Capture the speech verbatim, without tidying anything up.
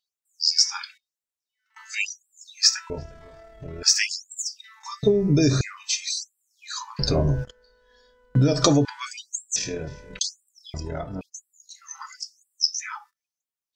Z stali. I z tego, z tej byłych ludzi i tronu. Dodatkowo pobawili się ja